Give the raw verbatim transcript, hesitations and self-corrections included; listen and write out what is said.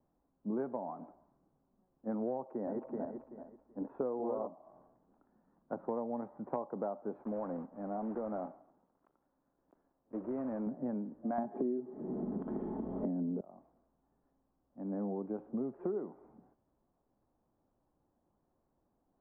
live on and walk in. And so uh, that's what I want us to talk about this morning. And I'm going to begin in, in Matthew, and uh, and then we'll just move through.